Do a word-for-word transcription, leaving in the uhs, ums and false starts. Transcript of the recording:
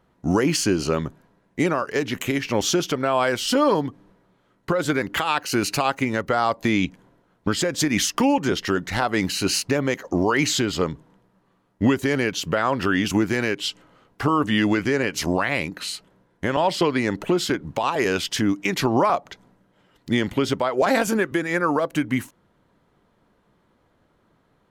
racism in our educational system. Now, I assume President Cox is talking about the Merced City School District having systemic racism within its boundaries, within its purview, within its ranks, and also the implicit bias to interrupt the implicit bias. Why hasn't it been interrupted before?